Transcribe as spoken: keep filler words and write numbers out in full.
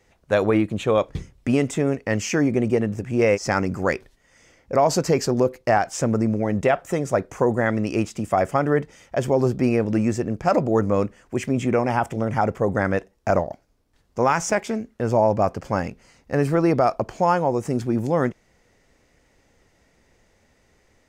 That way you can show up, be in tune, and sure, you're going to get into the P A sounding great. It also takes a look at some of the more in-depth things like programming the H T five hundred, as well as being able to use it in pedal board mode, which means you don't have to learn how to program it at all. The last section is all about the playing, and is really about applying all the things we've learned